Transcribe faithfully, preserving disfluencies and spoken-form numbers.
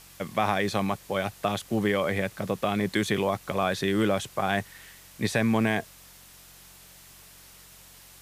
vähän isommat pojat taas kuvioihin, että katsotaan niitä ysiluokkalaisia ylöspäin, niin semmoinen